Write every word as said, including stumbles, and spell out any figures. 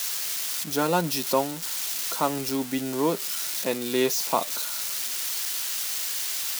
Jalan Jitong Kang Joo Bin Road and Leith Park